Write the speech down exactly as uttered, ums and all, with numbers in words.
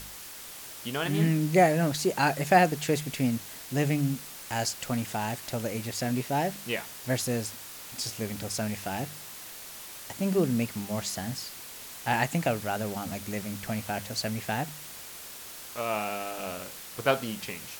You know what I mean? Mm, yeah, no, see, I, if I had the choice between living as twenty-five till the age of seventy-five yeah. versus just living till seventy-five, I think it would make more sense. I, I think I would rather want, like, living twenty-five till seventy-five. Uh, without the change.